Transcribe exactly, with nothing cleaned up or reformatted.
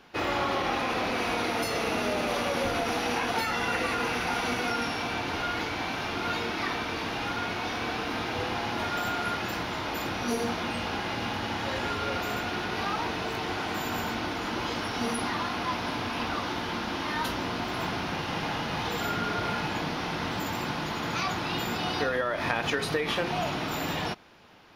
Here we are at Hatcher Station.